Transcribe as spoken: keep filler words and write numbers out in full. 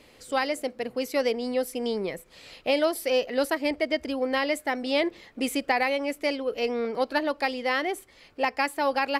sexuales en perjuicio de niños y niñas. En los, eh, los agentes de tribunales también visitarán en, este, en otras localidades la Casa Hogar La